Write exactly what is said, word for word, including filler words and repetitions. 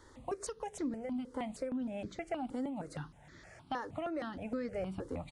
꼬치꼬치 묻는 듯한 질문이 출제가 되는 거죠. 자, 그러면 이거에 대해서도 역시